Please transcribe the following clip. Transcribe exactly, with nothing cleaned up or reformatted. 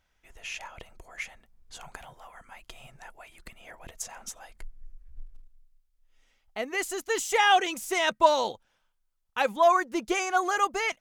do the shouting portion, so I'm gonna lower my gain, that way you can hear what it sounds like. And this is the shouting sample! I've lowered the gain a little bit,